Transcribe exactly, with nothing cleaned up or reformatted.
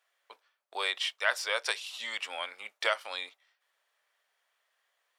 which that's that's a huge one. You definitely